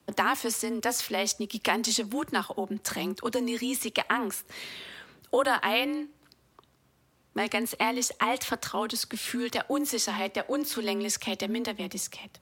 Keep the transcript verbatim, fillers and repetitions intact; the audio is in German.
dafür sind, dass vielleicht eine gigantische Wut nach oben drängt oder eine riesige Angst oder ein, mal ganz ehrlich, altvertrautes Gefühl der Unsicherheit, der Unzulänglichkeit, der Minderwertigkeit.